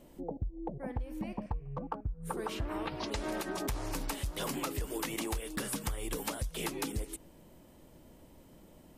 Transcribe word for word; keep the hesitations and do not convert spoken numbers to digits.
Prolific, fresh out. Tamma vya mubiri weka smile make minute.